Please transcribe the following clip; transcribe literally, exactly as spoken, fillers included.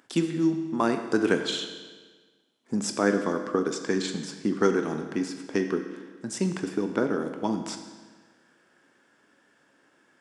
give you my address." In spite of our protestations, he wrote it on a piece of paper and seemed to feel better at once.